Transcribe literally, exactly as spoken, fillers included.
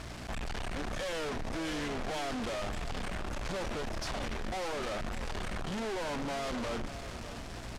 Every wonder, perfect order, you are my